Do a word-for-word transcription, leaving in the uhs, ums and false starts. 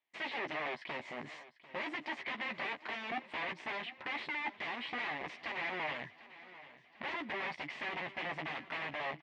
Decisions in those cases. Visit discover.com forward slash personal dash notes to learn more. One of the most exciting things about Garbo